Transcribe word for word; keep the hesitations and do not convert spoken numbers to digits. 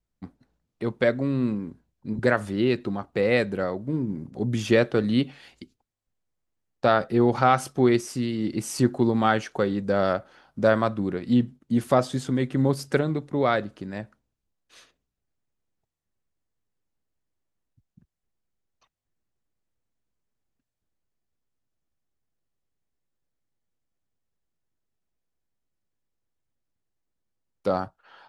Eu pego um, um graveto, uma pedra, algum objeto ali, tá? Eu raspo esse, esse círculo mágico aí da, da armadura. E, e faço isso meio que mostrando pro Arik, né? Tá.